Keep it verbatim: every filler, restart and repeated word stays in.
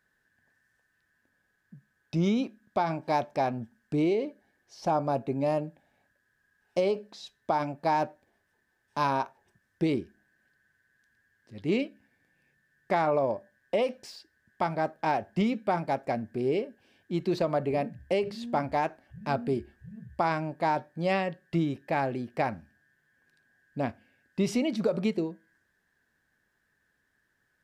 dipangkatkan B sama dengan X pangkat A B. Jadi kalau X pangkat A dipangkatkan B, itu sama dengan X pangkat A B. Pangkatnya dikalikan. Nah, di sini juga begitu.